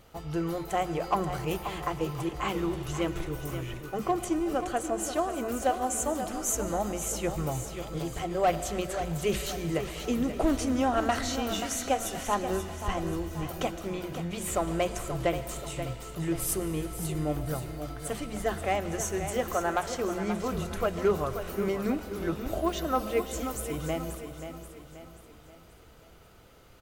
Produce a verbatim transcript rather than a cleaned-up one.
de montagnes ambrées avec des halos bien plus rouges. On continue notre ascension et nous avançons doucement mais sûrement. Les panneaux altimétriques défilent et nous continuons à marcher jusqu'à ce fameux panneau de quatre mille huit cents mètres d'altitude, le sommet du Mont Blanc. Ça fait bizarre quand même de se dire qu'on a marché au niveau du toit de l'Europe. Mais nous, le prochain objectif, c'est même...